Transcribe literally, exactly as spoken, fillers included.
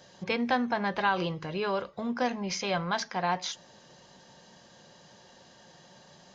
Intenten penetrar a l'interior un carnisser emmascarat